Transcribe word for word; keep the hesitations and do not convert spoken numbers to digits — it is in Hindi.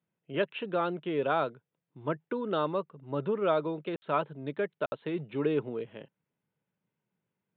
यक्षगान के राग मट्टू नामक मधुर रागों के साथ निकटता से जुड़े हुए हैं।